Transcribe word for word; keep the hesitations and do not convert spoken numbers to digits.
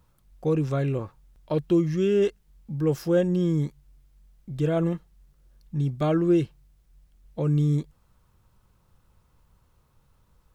Kori vailo otoyue blofue ni giranu ni balue oni